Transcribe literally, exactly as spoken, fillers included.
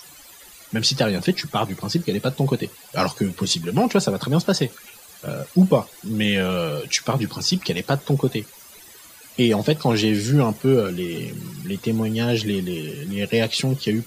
Même si t'as rien fait, tu pars du principe qu'elle est pas de ton côté. Alors que possiblement, tu vois, ça va très bien se passer. Euh, ou pas. Mais euh, tu pars du principe qu'elle est pas de ton côté. Et en fait, quand j'ai vu un peu les, les témoignages, les, les, les réactions qu'il y a eu